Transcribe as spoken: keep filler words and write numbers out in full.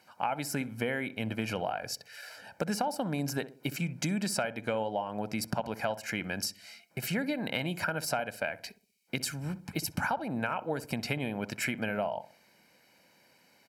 Obviously very individualized. But this also means that if you do decide to go along with these public health treatments, if you're getting any kind of side effect, it's it's probably not worth continuing with the treatment at all.